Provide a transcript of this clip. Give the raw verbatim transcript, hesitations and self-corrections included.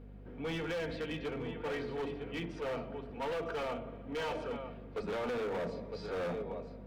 Мы являемся лидерами в производстве яйца, молока, мяса. Поздравляю вас с